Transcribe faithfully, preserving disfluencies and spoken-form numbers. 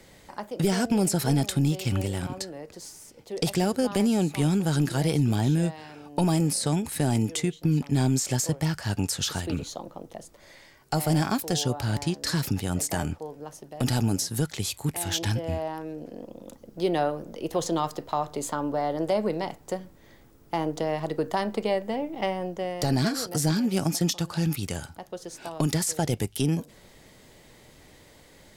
Wir haben uns auf einer Tournee kennengelernt. Ich glaube, Benny und Björn waren gerade in Malmö, um einen Song für einen Typen namens Lasse Berghagen zu schreiben. Auf einer Aftershow-Party trafen wir uns dann und haben uns wirklich gut verstanden. You know, it was an after party somewhere and there we met and uh, had a good time together and uh, danach sahen wir uns in Stockholm wieder. Und das war der Beginn